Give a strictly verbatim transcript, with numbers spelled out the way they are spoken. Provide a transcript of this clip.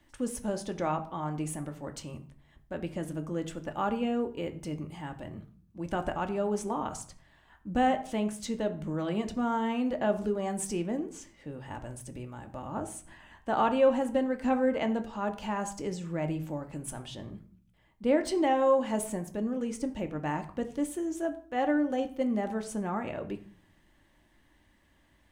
It was supposed to drop on December fourteenth, but because of a glitch with the audio, it didn't happen. We thought the audio was lost. But thanks to the brilliant mind of Luann Stevens, who happens to be my boss, the audio has been recovered and the podcast is ready for consumption. Dare to Know has since been released in paperback, but this is a better late than never scenario.